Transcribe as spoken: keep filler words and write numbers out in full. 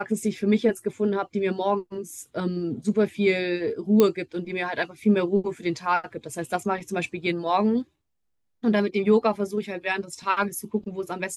Praxis, die ich für mich jetzt gefunden habe, die mir morgens ähm, super viel Ruhe gibt und die mir halt einfach viel mehr Ruhe für den Tag gibt. Das heißt, das mache ich zum Beispiel jeden Morgen. Und dann mit dem Yoga versuche ich halt während des Tages zu gucken, wo es am besten